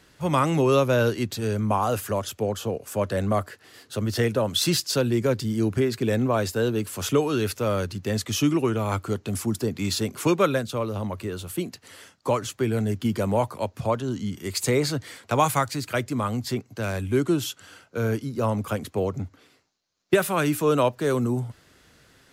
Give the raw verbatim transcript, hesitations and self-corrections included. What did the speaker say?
På mange måder været et meget flot sportsår for Danmark. Som vi talte om sidst, så ligger de europæiske landeveje stadigvæk forslået, efter de danske cykelryttere har kørt dem fuldstændig i sænk. Fodboldlandsholdet har markeret sig fint. Golfspillerne gik amok og pottede i ekstase. Der var faktisk rigtig mange ting, der lykkedes øh, i og omkring sporten. Derfor har I fået en opgave nu.